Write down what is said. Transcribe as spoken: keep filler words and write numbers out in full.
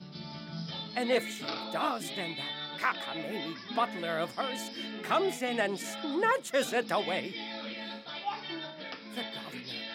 And if she does, then that cockamamie butler of hers comes in and snatches it away. The governor